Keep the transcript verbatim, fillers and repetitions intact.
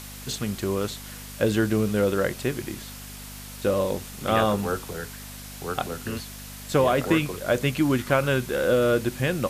listening to us as they're doing their other activities. So um, yeah, the work clerk, work clerkers. So yeah, I think I think it would kind of uh, depend